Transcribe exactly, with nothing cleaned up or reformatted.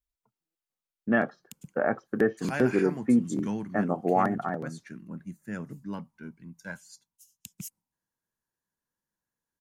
Next, the expedition Tyler visited Hamilton's Fiji gold and the Hawaiian Islands. When he failed a blood doping test.